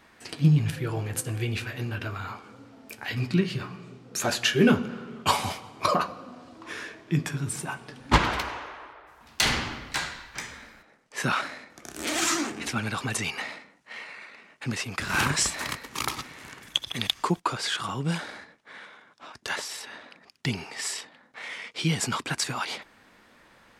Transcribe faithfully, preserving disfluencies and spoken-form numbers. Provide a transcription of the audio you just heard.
Die Linienführung jetzt ein wenig verändert, aber eigentlich ja, fast schöner. Oh, interessant. So, jetzt wollen wir doch mal sehen. Ein bisschen Gras, eine Kokosschraube, das Dings. Hier ist noch Platz für euch.